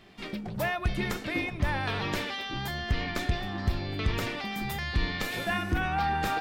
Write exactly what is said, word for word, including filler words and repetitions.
Where would you be now?